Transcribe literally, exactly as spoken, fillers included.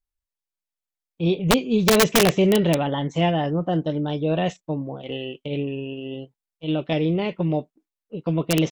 Y, di- y ya ves que las tienen rebalanceadas, ¿no? Tanto el Mayoras como el, el, el Ocarina, como, como que les